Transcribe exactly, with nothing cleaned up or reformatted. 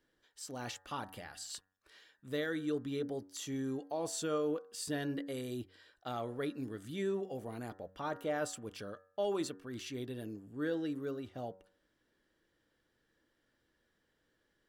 slash podcasts. There you'll be able to also send a uh, rate and review over on Apple Podcasts, which are always appreciated and really, really help